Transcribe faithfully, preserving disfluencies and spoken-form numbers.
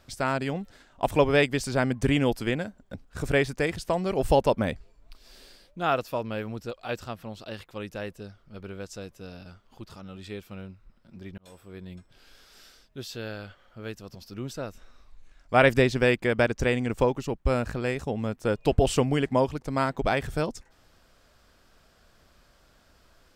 stadion. Afgelopen week wisten zij met drie nul te winnen. Een gevreesde tegenstander, of valt dat mee? Nou, dat valt mee. We moeten uitgaan van onze eigen kwaliteiten. We hebben de wedstrijd uh, goed geanalyseerd van hun. Een drie nul overwinning. Dus uh, we weten wat ons te doen staat. Waar heeft deze week uh, bij de trainingen de focus op uh, gelegen om het uh, Topos zo moeilijk mogelijk te maken op eigen veld?